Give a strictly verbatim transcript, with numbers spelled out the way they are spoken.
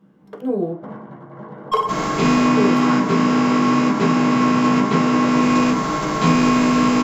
หนู